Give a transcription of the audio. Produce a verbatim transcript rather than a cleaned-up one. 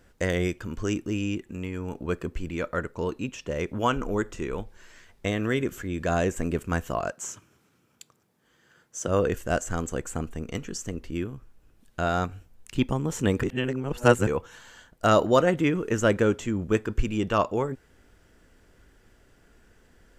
a completely new Wikipedia article each day, one or two, and read it for you guys and give my thoughts. So if that sounds like something interesting to you, uh, keep on listening. Uh, what I do is I go to wikipedia dot org.